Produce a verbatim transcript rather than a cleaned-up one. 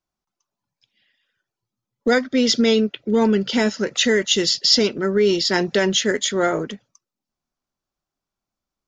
Rugby's main Roman Catholic church is Saint Mary's on Dunchurch Road.